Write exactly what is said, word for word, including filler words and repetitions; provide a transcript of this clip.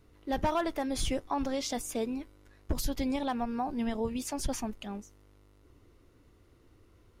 La parole est à Monsieur André Chassaigne, pour soutenir l'amendement numéro huit cent soixante-quinze.